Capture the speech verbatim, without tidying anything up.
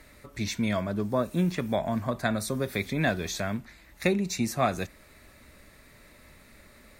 پیش می آمد و با این که با آنها تناسب فکری نداشتم، خیلی چیزها ازش